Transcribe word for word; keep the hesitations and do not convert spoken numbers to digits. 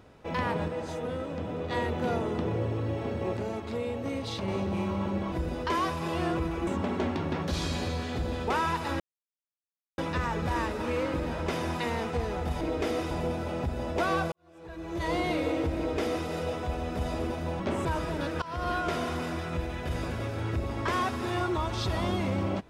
Adam's room and go, go cleanly shaking. I feel why am I lying here and uh, what was her name? Something at all. I feel no shame.